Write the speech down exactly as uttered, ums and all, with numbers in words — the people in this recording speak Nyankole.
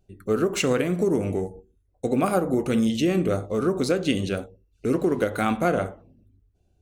orurikushohora enkurungo oguma aha ruguuto nigyendwa orurikuza Jinja rurikuruga Kampala